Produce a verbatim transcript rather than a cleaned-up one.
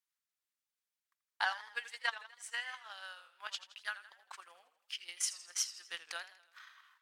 Alors, mon belvédère d'Isère, euh, moi j'aime bien le Grand Colomb, qui est sur le massif de Belledonne.